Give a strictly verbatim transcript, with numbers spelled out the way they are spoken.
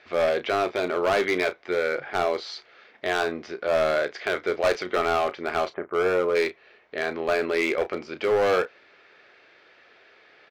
uh, Jonathan arriving at the house, and uh, it's kind of the lights have gone out in the house temporarily, and the landlady opens the door.